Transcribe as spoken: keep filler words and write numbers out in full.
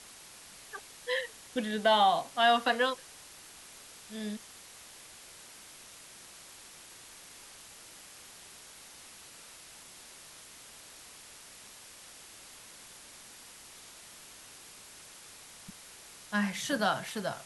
不知道。哎呦，反正嗯，哎，是的，是的，